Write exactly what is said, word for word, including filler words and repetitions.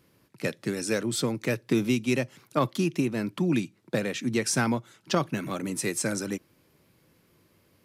kétezer-huszonkettő végére a két éven túli peres ügyek száma csaknem harminchét százalék.